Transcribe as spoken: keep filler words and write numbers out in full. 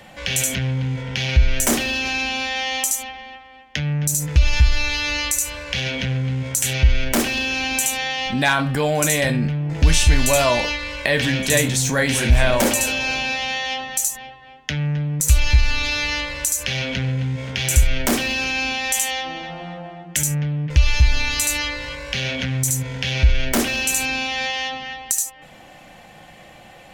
Now I'm going in, wish me well, every day just raising hell.